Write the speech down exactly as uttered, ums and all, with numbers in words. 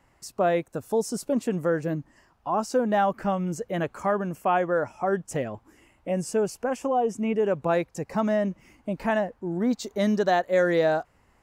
Spike, the full suspension version, also now comes in a carbon fiber hardtail. And so Specialized needed a bike to come in and kind of reach into that area